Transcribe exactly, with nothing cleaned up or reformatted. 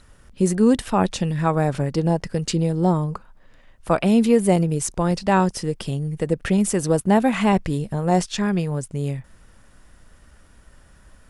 His good fortune, however, did not continue long, for envious enemies pointed out to the king that the princess was never happy unless Charming was near.